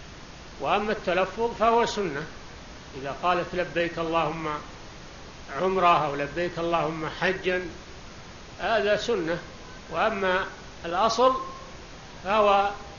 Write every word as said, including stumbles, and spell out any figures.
وأما التلفظ فهو سنة، إذا قالت لبيك اللهم عمرة أو لبيك اللهم حجا هذا سنة، وأما الأصل فهو